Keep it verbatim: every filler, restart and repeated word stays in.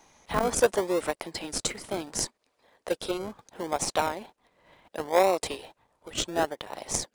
Palace of the Louvre contains two things: the king, who must die, and royalty, which never dies.